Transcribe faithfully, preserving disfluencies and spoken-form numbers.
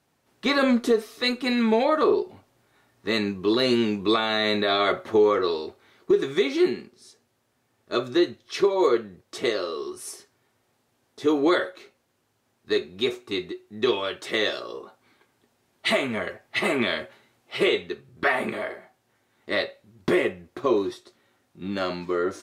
Get 'em to thinking mortal, then bling blind our portal with visions of the chordtills to work the gifted Dortel. Hanger, hanger, head banger at bedpost number